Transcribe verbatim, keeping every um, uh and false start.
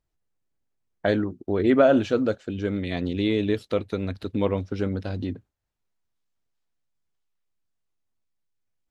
حلو. وايه بقى اللي شدك في الجيم؟ يعني ليه ليه اخترت انك تتمرن في جيم تحديدا؟